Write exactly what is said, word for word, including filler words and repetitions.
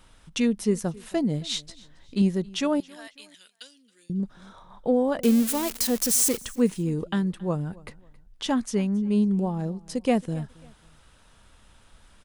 duties are finished, either join her in her own room or invite her to sit with you and work, chatting meanwhile together.